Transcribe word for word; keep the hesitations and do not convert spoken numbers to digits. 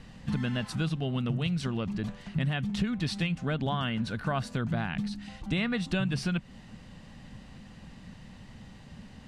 that's visible when the wings are lifted and have two distinct red lines across their backs. Damage done to centipedes